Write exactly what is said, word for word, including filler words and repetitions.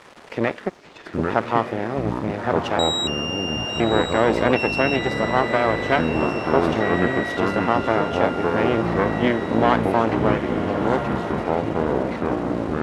Connect with me, have half an hour with me and have a chat. See where it goes. And if it's only just a half hour chat, it doesn't cost you anything, it's just a half hour chat with me, you might find a way that you can work it.